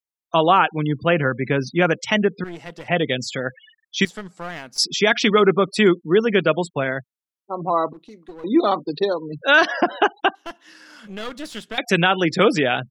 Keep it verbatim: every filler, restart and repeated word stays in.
a lot when you played her because you have a ten to three head-to-head against her. She's from France. She actually wrote a book, too. Really good doubles player. I'm horrible. Keep going. You have to tell me. No disrespect to Natalie Tozia.